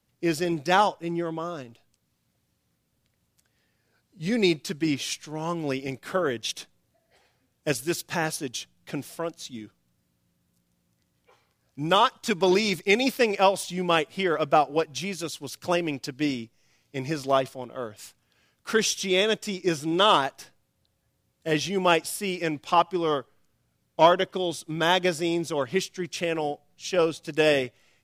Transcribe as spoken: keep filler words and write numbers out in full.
is in doubt in your mind, you need to be strongly encouraged as this passage confronts you. Not to believe anything else you might hear about what Jesus was claiming to be in his life on earth. Christianity is not, as you might see in popular articles, magazines, or History Channel shows today,